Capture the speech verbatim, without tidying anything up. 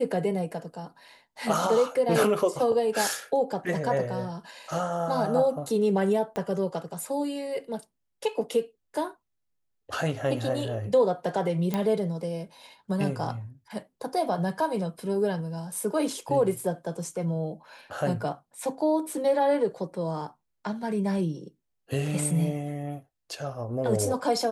るか出ないかとか、どれくああ、なるらいほど。障害が多かっええ、たかとええ。か、まあ、納期あに間に合ったかどうかとか、そういう、まあ、結構結果あ、はいはい的はいはい。にどうだったかで見られるので、まあえなんか、え、例えば中身のプログラムがすごい非効率ええ、だったとしても、はい。なんか、そこを詰められることはあんまりないえですね。え、じゃあうちのも会社